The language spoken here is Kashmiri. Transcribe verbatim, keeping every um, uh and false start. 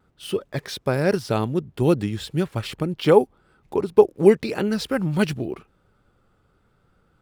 سُہ ایکسپایر زامُت دۄد یُس مےٚ وشفن چیوٚو کوٚرُس بہٕ الٹی اننس پیٹھ مجبور۔